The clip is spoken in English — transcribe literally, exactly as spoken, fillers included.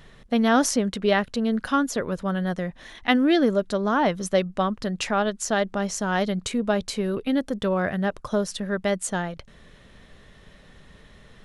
They now seemed to be acting in concert with one another, and really looked alive as they bumped and trotted side by side and two by two in at the door and up close to her bedside.